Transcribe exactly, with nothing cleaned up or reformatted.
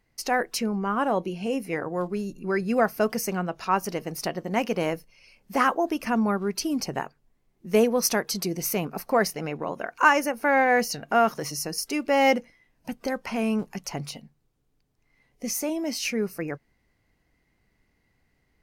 start to model behavior where we where you are focusing on the positive instead of the negative, that will become more routine to them. They will start to do the same. Of course, they may roll their eyes at first and, oh, this is so stupid, but they're paying attention. The same is true for your